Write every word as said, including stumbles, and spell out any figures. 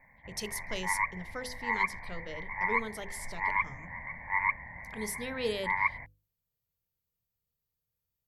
It takes place in the first few months of COVID. Everyone's like stuck at home. And it's narrated